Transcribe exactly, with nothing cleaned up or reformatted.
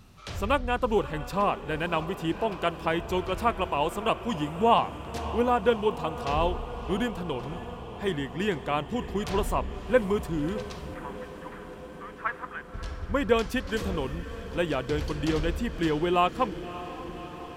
สำนักงานตำรวจแห่งชาติได้แนะนำวิธีป้องกันภัยโจรกระชากกระเป๋าสำหรับผู้หญิงว่าเวลาเดินบนทางเท้าหรือริมถนนให้หลีกเลี่ยงการพูดคุยโทรศัพท์เล่นมือถือไม่เดินชิดริมถนนและอย่าเดินคนเดียวในที่เปลี่ยวเวลาค่ำ